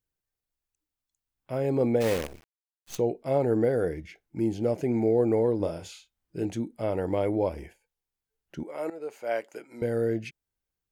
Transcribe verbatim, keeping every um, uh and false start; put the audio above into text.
I am a man, so honor marriage means nothing more nor less than to honor my wife, to honor the fact that marriage